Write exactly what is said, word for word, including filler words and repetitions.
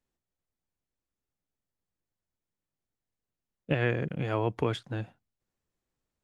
É, é o oposto, né?